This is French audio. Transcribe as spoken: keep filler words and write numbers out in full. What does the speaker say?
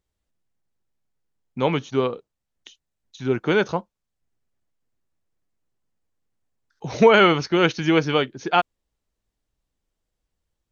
Non, mais tu dois, tu, tu dois le connaître, hein. Ouais, ouais, parce que là, je te dis, ouais, c'est vague. C'est, ah,